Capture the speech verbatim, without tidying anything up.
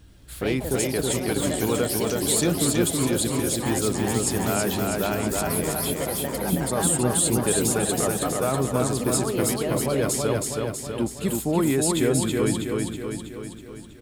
Freitas, que é supervisora do Centro de Estudos e Pesquisas de Ensinagem da Internet. Temos assuntos interessantes para tratarmos, mas especificamente a avaliação do que foi este ano de dois mil e dois.